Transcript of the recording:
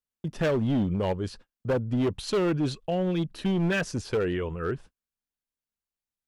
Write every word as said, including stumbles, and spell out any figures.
I tell you, novice, that the absurd is only too necessary on earth.